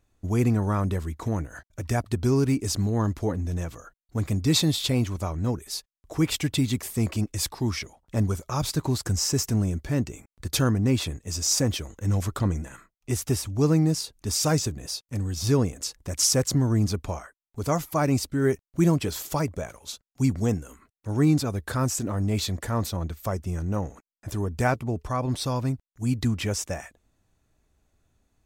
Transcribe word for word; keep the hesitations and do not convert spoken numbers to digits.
Waiting around every corner, adaptability is more important than ever. When conditions change without notice, quick strategic thinking is crucial. And with obstacles consistently impending, determination is essential in overcoming them. It's this willingness, decisiveness, and resilience that sets Marines apart. With our fighting spirit, we don't just fight battles, we win them. Marines are the constant our nation counts on to fight the unknown. And through adaptable problem solving, we do just that.